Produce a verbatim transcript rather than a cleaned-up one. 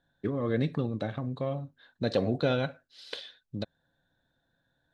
kiểu organic luôn, người ta không có, người ta trồng hữu cơ á.